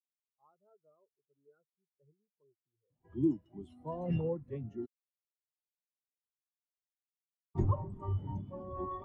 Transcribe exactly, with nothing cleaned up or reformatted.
आधा गांव उपन्यास की पहली पंक्ति है। Luke was far more dangerous.